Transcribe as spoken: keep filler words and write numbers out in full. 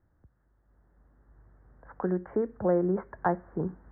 включи плейлист аси